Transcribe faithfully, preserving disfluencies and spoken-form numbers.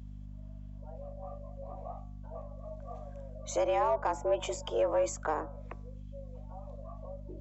сериал космические войска